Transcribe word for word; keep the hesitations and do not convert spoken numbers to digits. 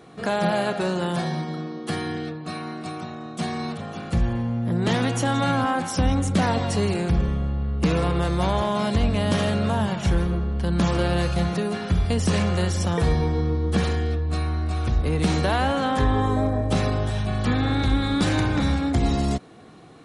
I belong. And every time my heart swings back to you, you are my morning and my truth. And all that I can do is sing this song. It ain't that long.